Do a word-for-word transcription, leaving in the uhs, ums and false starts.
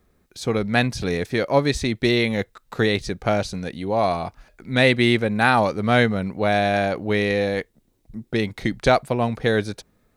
sort of mentally, if you're obviously being a creative person that you are, maybe even now at the moment where we're being cooped up for long periods of time,